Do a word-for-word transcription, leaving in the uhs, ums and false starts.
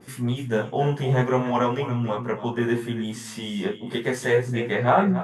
definida ou não tem regra moral nenhuma para poder definir se o que que é certo e o que que é errado,